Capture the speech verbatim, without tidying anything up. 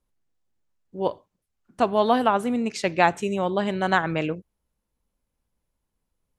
و... طب والله العظيم انك شجعتيني والله ان انا اعمله.